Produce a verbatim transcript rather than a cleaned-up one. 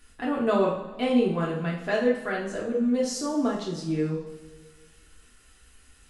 I don't know of any one of my feathered friends I would miss so much as you.